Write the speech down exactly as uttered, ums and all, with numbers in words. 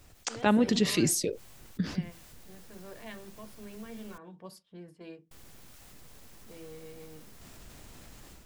Tá Nessa muito aí, mano, difícil. é, nessas horas, é, não posso nem imaginar, não posso te dizer. É,